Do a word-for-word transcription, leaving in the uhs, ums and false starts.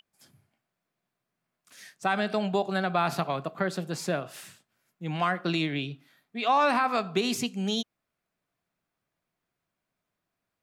Sa amin itong book na nabasa ko, The Curse of the Self, ni Mark Leary, we all have a basic need